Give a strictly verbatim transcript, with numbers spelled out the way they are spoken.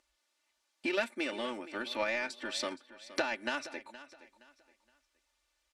He left me alone with her, so I asked her some diagnostic